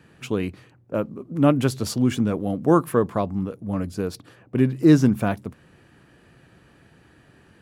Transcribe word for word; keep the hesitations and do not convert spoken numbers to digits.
Actually, uh, not just a solution that won't work for a problem that won't exist, but it is in fact the